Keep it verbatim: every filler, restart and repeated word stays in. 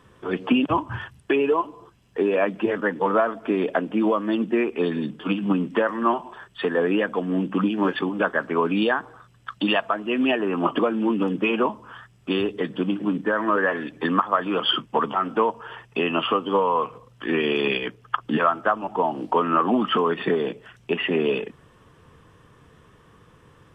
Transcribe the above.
destino, pero eh, hay que recordar que antiguamente el turismo interno se le veía como un turismo de segunda categoría, y la pandemia le demostró al mundo entero que el turismo interno era el, el más valioso. Por tanto, eh, nosotros eh, levantamos con, con orgullo ese ese